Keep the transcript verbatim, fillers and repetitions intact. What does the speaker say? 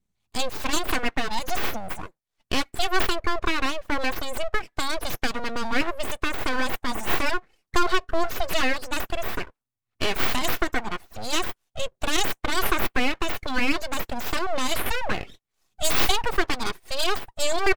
Em frente a uma parede cinza. Aqui você encontrará informações importantes para uma melhor visitação à exposição com recurso de audiodescrição. Acesse fotografias e três prensas patas com audiodescrição neste celular. E cinco fotografias e uma